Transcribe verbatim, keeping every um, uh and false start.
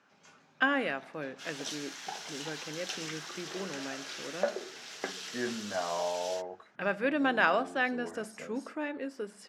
Ah ja, voll. Also die, die überkennen jetzt dieses Cui Bono, meinst du, oder? Genau. Aber würde man da auch sagen, dass das True Crime ist? Das